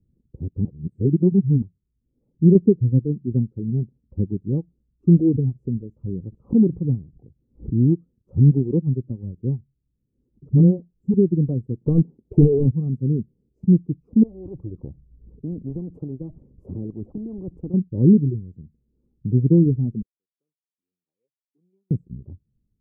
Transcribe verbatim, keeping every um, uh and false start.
대통령이 이렇게 개사된 이정철리는 대구 지역 중고등학생들 사이에서 처음으로 터져나갔고 이후 전국으로 번졌다고 하죠. 전에 소개해드린 바 있었던 비내의 호남선이 스미트 추모호로 불리고 이 이정철리가 사일구 혁명가처럼 널리 불린 것은 누구도 예상하지 못했습니다.